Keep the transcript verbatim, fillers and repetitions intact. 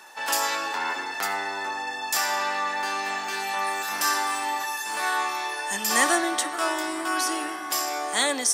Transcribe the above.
I never meant to cause you any